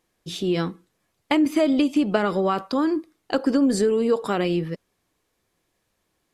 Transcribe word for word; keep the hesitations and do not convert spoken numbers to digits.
Am tallit n yiberɣwaṭen akked umezruy uqrib.